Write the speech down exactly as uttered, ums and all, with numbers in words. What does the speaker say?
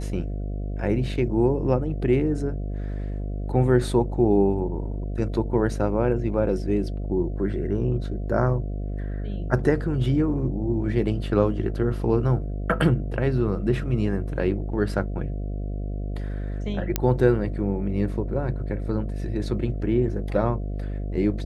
Sim. Aí ele chegou lá na empresa, conversou com... Tentou conversar várias e várias vezes com, com o gerente e tal. Sim. Até que um dia o, o gerente lá, o diretor, falou, não, traz o... deixa o menino entrar aí, eu vou conversar com ele. Aí ele Sim. contando, né, que o menino falou, ah, que eu quero fazer um T C C sobre a empresa e tal. Aí eu